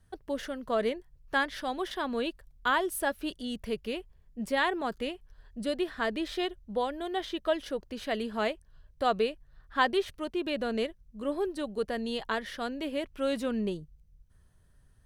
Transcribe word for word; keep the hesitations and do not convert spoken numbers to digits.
পোষণ করেন তাঁর সমসাময়িক আল শাফিঈ থেকে, যাঁর মতে, যদি হাদীসের বর্ণনাশিকল শক্তিশালী হয়, তবে হাদীস প্রতিবেদনের গ্রহণযোগ্যতা নিয়ে আর সন্দেহের প্রয়োজন নেই।